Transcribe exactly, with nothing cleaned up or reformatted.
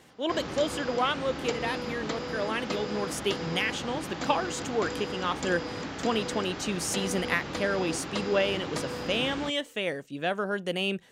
A little bit closer to where I'm located at here in North Carolina, the Old North State Nationals. The Cars Tour kicking off their twenty twenty-two season at Caraway Speedway, and it was a family affair. If you've ever heard the name